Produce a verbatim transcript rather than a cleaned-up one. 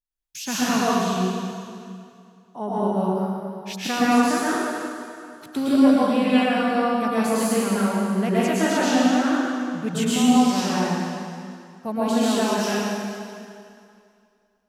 Przechodzi obok Straussa, który odbiera go jako sygnał lekceważenia. Być może pomyślał, że